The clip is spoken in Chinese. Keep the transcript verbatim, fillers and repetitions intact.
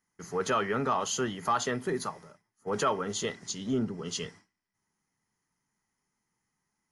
佛教原稿是已发现最早的佛教文献及印度文献。